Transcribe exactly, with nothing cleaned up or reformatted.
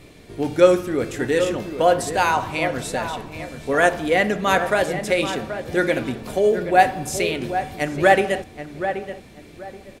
We'll go through a traditional Bud-style hammer session, where at the end of my presentation, they're going to be cold, wet, and sandy, and ready to...